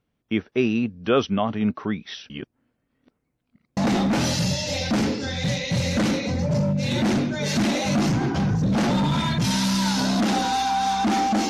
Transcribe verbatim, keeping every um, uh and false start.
if A does not increase.